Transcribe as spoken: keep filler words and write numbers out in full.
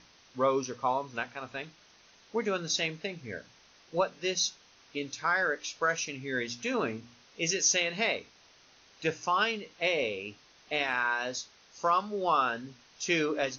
rows or columns and that kind of thing. We're doing the same thing here. What this entire expression here is doing is it's saying, hey, define A as from one to, as